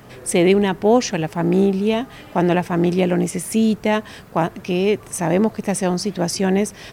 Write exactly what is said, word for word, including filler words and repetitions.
se dé un apoyo a la familia cuando la familia lo necesita, que sabemos que estas son situaciones